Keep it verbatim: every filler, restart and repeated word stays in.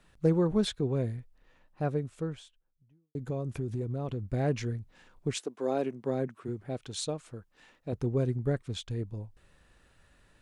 They were whisked away, having first gone through the amount of badgering which the bride and bridegroom have to suffer at the wedding breakfast table.